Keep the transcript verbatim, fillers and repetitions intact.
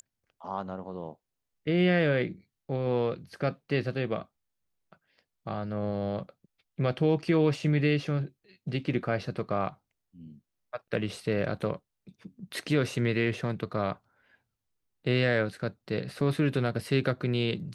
ああ、なるほど。エーアイ を使って、例えば、あのー今、東京をシミュレーションできる会社とかうん。あったりして、あと、月をシミュレーションとか、エーアイ を使って、そうするとなんか正確に